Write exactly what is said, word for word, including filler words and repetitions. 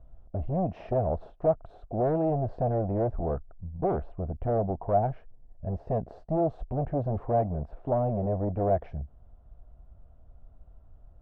A huge shell struck squarely in the center of the earthwork, burst with a terrible crash, and sent steel splinters and fragments flying in every direction.